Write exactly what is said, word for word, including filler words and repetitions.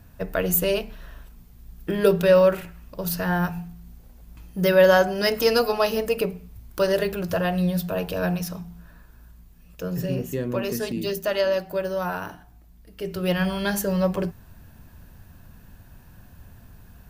Me parece lo peor. O sea, de verdad, no entiendo cómo hay gente que puede reclutar a niños para que hagan eso. Entonces, por Definitivamente eso yo sí. estaría de acuerdo a que tuvieran una segunda oportunidad.